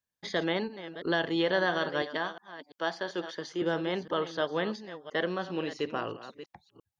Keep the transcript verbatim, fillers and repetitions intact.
La riera de Gargallà passa successivament pels següents termes municipals.